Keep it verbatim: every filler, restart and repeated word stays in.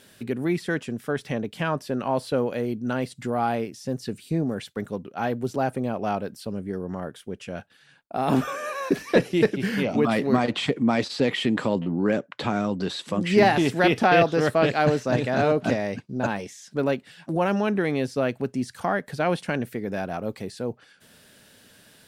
good research and firsthand accounts, and also a nice dry sense of humor sprinkled. I was laughing out loud at some of your remarks, which, uh, um, yeah, which my were, my, ch- my section called reptile dysfunction. Yes, reptile dysfunction. I was like, okay, nice. But like, what I'm wondering is like with these cars, because I was trying to figure that out. Okay, so